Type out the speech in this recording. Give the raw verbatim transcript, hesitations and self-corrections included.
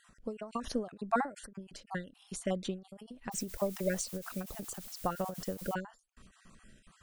"Well, you'll have to let me borrow from you tonight," he said genially, as he poured the rest of the contents of his bottle into the glass.